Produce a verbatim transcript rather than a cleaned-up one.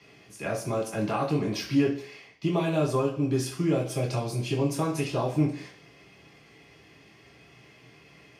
Jetzt erstmals ein Datum ins Spiel. Die Meiler sollten bis Frühjahr zweitausendvierundzwanzig laufen.